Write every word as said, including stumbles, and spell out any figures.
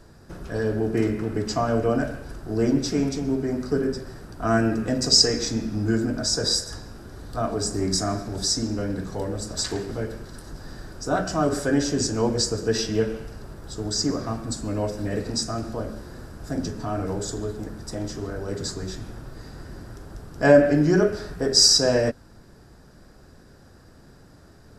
uh, will be will be trialled on it. Lane changing will be included, and intersection movement assist. That was the example of seeing round the corners that I spoke about. So that trial finishes in August of this year. So we'll see what happens from a North American standpoint. I think Japan are also looking at potential uh, legislation. Um, in Europe, it's uh,